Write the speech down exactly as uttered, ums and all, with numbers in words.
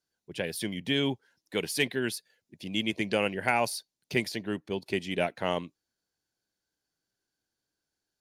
which I assume you do, go to Sinkers. If you need anything done on your house, Kingston Group, build K G dot com.